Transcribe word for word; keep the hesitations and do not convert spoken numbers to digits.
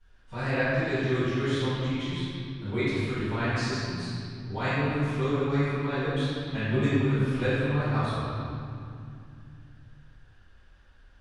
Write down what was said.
If I had acted as your Jewish soul teaches and waited for divine assistance, wine would have flowed away from my lips and women would have fled from my house by now.